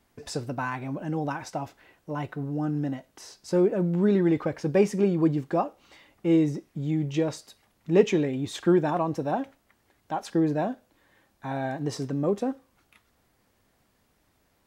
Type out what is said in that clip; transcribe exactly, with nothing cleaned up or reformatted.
tips of the bag and, and all that stuff, like one minute. So uh, really, really quick. So basically what you've got is you just literally, you screw that onto there. That screws there. Uh, and this is the motor.